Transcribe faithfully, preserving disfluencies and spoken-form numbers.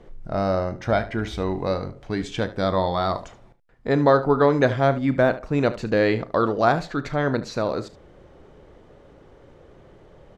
uh, tractor, so uh, please check that all out. And Mark, we're going to have you bat cleanup today. Our last retirement cell is